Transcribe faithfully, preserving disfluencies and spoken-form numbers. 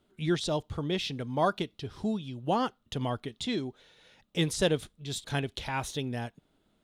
yourself permission to market to who you want to market to, instead of just kind of casting that